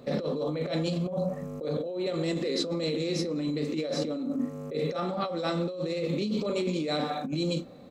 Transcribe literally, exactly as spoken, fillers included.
estos dos mecanismos, pues obviamente eso merece una investigación. Estamos hablando de disponibilidad limitada